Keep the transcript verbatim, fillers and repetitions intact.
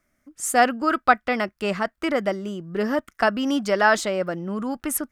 ಸರ್ಗುರ್ ಪಟ್ಟಣಕ್ಕೆ ಹತ್ತಿರದಲ್ಲಿ ಬೃಹತ್ ಕಬಿನಿ ಜಲಾಶಯವನ್ನು ರೂಪಿಸುತ್ತದೆ.